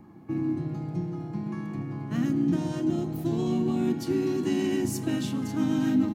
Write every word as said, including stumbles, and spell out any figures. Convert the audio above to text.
And I look forward to this special time.